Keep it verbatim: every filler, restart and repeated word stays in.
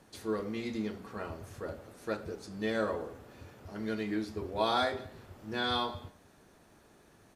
For a medium crown fret, a fret that's narrower. I'm going to use the wide. Now,